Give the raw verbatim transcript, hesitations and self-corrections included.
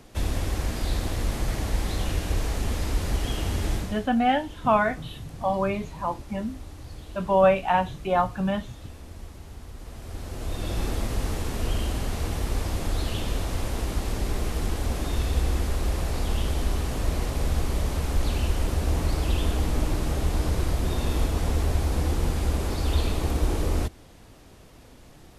Does a man's heart always help him? The boy asked the alchemist.